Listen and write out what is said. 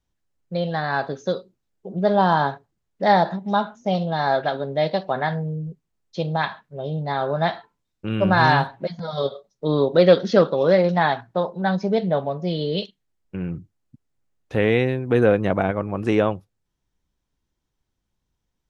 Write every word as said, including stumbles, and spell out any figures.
nên là thực sự cũng rất là rất là thắc mắc xem là dạo gần đây các quán ăn trên mạng nó như nào luôn đấy. Cơ Ừ hứ. mà bây giờ ừ bây giờ cũng chiều tối rồi đây này, tôi cũng đang chưa biết nấu món gì ý. Ừ. Thế bây giờ nhà bà còn món gì không?